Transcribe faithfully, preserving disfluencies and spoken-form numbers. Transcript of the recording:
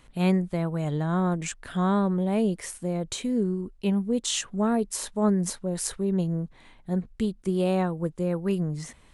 And there were large, calm lakes there too, in which white swans were swimming and beat the air with their wings.